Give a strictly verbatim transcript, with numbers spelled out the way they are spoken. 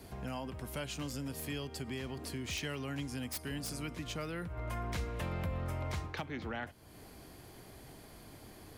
and all the professionals in the field to be able to share learnings and experiences with each other. Companies react